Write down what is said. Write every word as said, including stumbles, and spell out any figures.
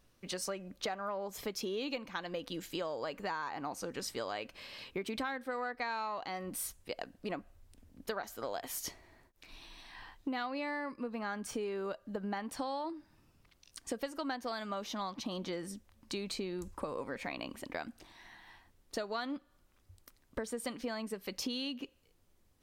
just like general fatigue and kind of make you feel like that, and also just feel like you're too tired for a workout, and you know, the rest of the list. Now we are moving on to the mental. So physical, mental, and emotional changes due to, quote, overtraining syndrome. So one, persistent feelings of fatigue